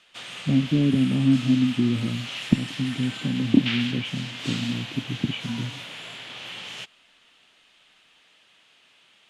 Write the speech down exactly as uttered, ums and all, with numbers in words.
رنگ آدم ها هم همین جوره ها. تصمیم گرفتن مهربون باشن به اونایی که دوستشون دارن.